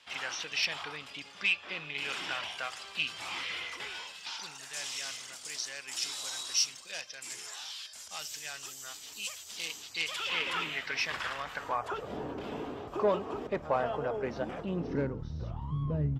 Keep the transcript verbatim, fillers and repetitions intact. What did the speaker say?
da settecentoventi p e mille ottanta i. Alcuni modelli hanno una presa R J quarantacinque Ethernet, altri hanno una I E E E milletrecentonovantaquattro con e poi anche una presa infrarossa.